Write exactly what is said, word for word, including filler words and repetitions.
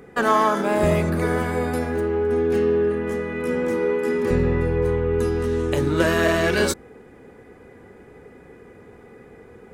and our maker, and let us